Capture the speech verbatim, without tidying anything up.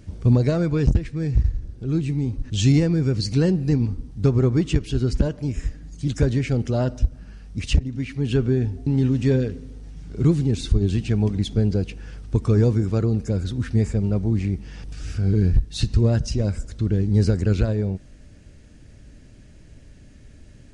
Pomagamy, bo jesteśmy ludźmi, żyjemy we względnym dobrobycie przez ostatnich kilkadziesiąt lat i chcielibyśmy, żeby inni ludzie również swoje życie mogli spędzać w pokojowych warunkach, z uśmiechem na buzi, w sytuacjach, które nie zagrażają